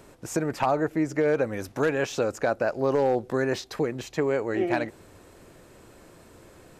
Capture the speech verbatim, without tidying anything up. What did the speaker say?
The cinematography is good. I mean, it's British, so it's got that little British twinge to it where you mm. kind of